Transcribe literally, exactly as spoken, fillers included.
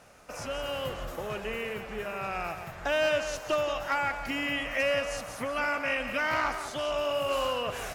Olímpia, estou aqui, esse Flamengaço!